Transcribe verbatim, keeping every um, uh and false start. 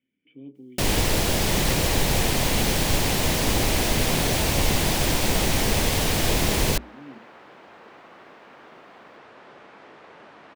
좋아 보이지.